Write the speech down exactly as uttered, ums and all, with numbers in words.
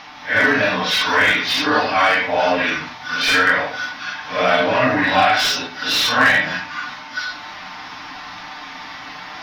Everything looks great. It's real high quality material. But I want to relax the, the string